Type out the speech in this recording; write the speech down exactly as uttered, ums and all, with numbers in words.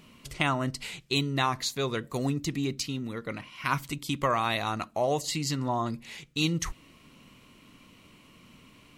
talent in Knoxville. They're going to be a team we're going to have to keep our eye on all season long in